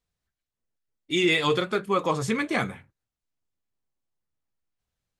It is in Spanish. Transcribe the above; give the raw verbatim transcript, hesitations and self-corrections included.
Y de otro tipo de cosas, ¿sí me entiendes?